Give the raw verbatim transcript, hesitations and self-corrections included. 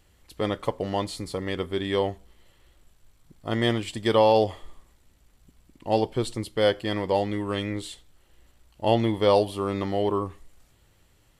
It's been a couple months since I made a video. I managed to get all all the pistons back in with all new rings. All new valves are in the motor.